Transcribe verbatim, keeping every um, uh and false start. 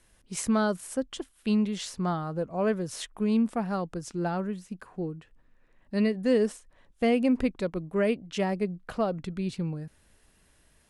He smiled such a fiendish smile that Oliver screamed for help as loud as he could. And at this, Fagin picked up a great jagged club to beat him with.